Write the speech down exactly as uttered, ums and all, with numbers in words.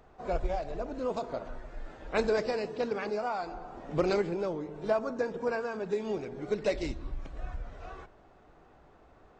في هذا لابد أن نفكر. عندما كان يتكلم عن إيران برنامجها النووي لابد أن تكون أمام ديمونة بكل تأكيد.